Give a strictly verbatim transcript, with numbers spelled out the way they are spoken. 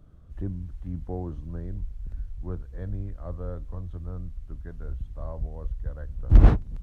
Tim Tebow's name with any other consonant to get a Star Wars character.